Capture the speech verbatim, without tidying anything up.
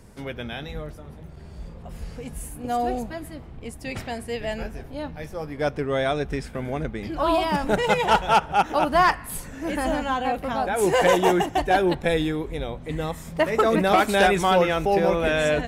With a nanny or something? It's, it's no. too expensive. It's too expensive, and expensive. yeah. I saw you got the royalties from Wannabe. Oh yeah. oh, that's it's another account. That will pay you. That will pay you. You know enough. They don't touch that money until uh,